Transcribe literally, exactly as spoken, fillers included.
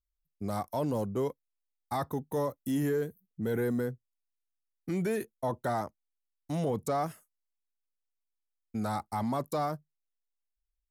na ọnọdụ akụkọ ihe mere eme. Ndị ọka mmụta na-amata